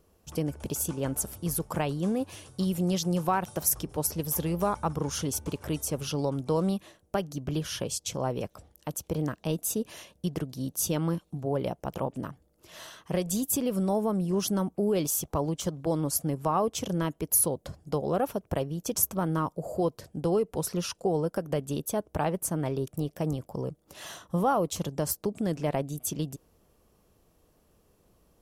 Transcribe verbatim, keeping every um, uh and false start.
переселенцев из Украины, и в Нижневартовске после взрыва обрушились перекрытия в жилом доме, погибли шесть человек. А теперь на эти и другие темы более подробно. Родители в Новом Южном Уэльсе получат бонусный ваучер на пятьсот долларов от правительства на уход до и после школы, когда дети отправятся на летние каникулы. Ваучеры доступны для родителей детей